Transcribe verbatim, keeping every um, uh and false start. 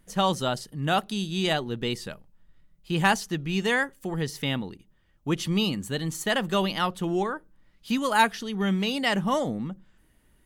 tells us, Naki yia lebeso. He has to be there for his family, which means that instead of going out to war, he will actually remain at home